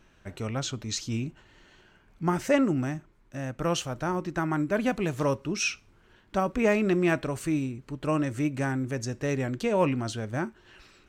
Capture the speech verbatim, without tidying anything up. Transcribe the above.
κιόλας ότι ισχύει, μαθαίνουμε ε, πρόσφατα ότι τα μανιτάρια πλευρό τους, τα οποία είναι μια τροφή που τρώνε vegan, vegetarian και όλοι μας βέβαια,